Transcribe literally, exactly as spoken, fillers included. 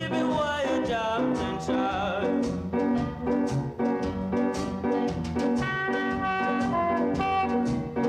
while you're trapped inside.